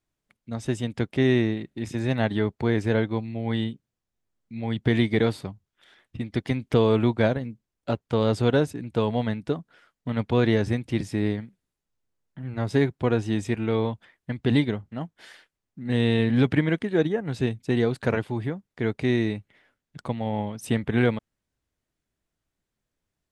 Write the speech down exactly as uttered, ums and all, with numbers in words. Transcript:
No sé, siento que ese escenario puede ser algo muy, muy peligroso. Siento que en todo lugar, en, a todas horas, en todo momento, uno podría sentirse, no sé, por así decirlo, en peligro, ¿no? Eh, lo primero que yo haría, no sé, sería buscar refugio. Creo que como siempre lo hemos